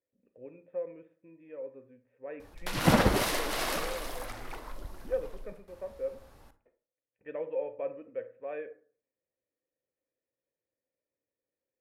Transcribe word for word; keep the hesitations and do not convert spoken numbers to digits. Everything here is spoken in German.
runter müssten die aus der Süd zwei Extreme. Ja, das wird ganz interessant werden. Genauso auch Baden-Württemberg zwei.